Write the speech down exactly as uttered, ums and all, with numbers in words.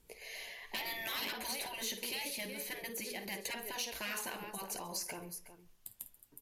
Eine neuapostolische Kirche befindet sich an der Töpferstraße am Ortsausgang.